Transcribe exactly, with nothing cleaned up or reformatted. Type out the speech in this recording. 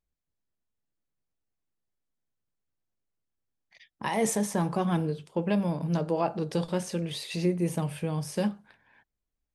Ah, ça, c'est encore un autre problème. On on abordera sur le sujet des influenceurs.